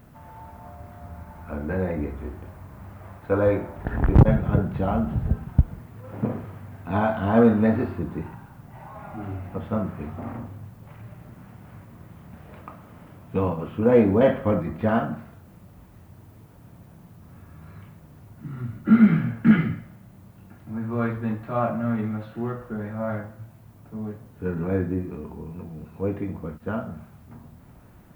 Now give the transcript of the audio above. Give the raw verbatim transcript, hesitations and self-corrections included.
And then I get it. Shall I depend on chance? I, I am in necessity for something. So, should I wait for the chance? We've always been taught, no, you must work very hard for it. So why is the waiting for chance?